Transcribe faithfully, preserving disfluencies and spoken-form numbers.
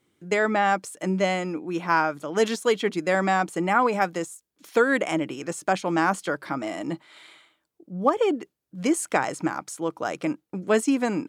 their maps, and then we have the legislature do their maps, and now we have this third entity, the special master, come in. What did this guy's maps look like? And was he even